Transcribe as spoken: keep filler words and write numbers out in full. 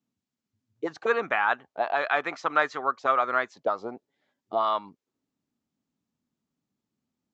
It's good and bad. I, I think some nights it works out, other nights it doesn't. Um,